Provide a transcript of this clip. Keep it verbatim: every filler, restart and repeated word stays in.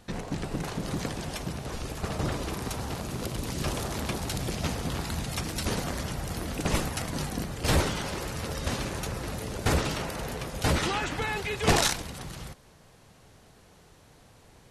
Flashbang идет!